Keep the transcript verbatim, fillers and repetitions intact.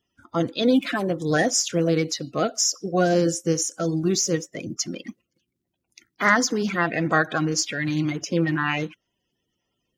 on any kind of list related to books was this elusive thing to me. As we have embarked on this journey, my team and I,